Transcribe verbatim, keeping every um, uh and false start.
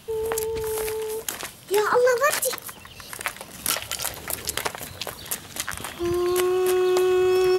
Ya Allah, ودي.